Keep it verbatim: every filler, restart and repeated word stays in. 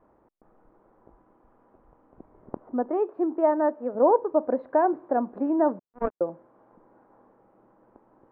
Смотреть чемпионат Европы по прыжкам с трамплина в воду.